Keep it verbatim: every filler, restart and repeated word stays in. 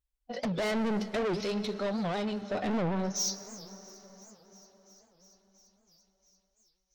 abandoned everything to go mining for emeralds.